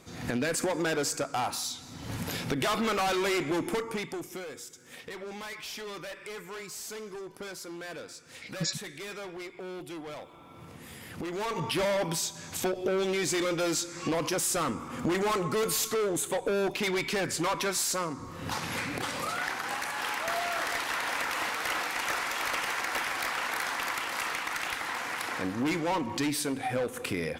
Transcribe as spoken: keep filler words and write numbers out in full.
And that's what matters to us. The government I lead will put people first. It will make sure that every single person matters, that together we all do well. We want jobs for all New Zealanders, not just some. We want good schools for all Kiwi kids, not just some. And we want decent health care.